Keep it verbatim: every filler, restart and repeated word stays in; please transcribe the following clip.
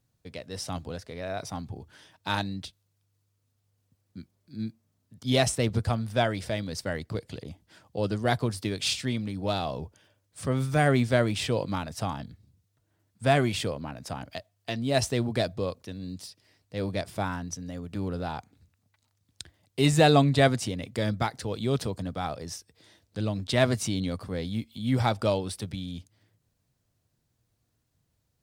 go get this sample, let's go get that sample. And m- yes, they become very famous very quickly, or the records do extremely well for a very, very short amount of time. Very short amount of time. And yes, they will get booked and they will get fans and they will do all of that. Is there longevity in it? Going back to what you're talking about is the longevity in your career. You you have goals to be